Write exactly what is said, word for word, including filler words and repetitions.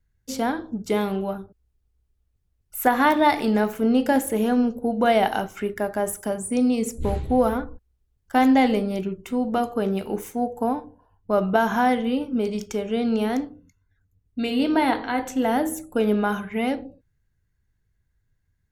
jangwa. Sahara inafunika sehemu kubwa ya Afrika Kaskazini isipokuwa kanda lenye rutuba kwenye ufuko wa bahari Mediterranean, milima ya Atlas kwenye Maghreb,